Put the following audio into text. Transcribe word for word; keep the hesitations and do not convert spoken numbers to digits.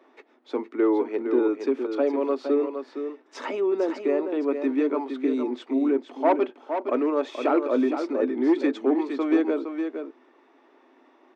som blev som hentet blev til for tre måneder siden. siden. Tre udenlandske angriber, det virker måske en smule proppet, og nu når Schalk og Linsen er de nyeste i truppen, så virker det.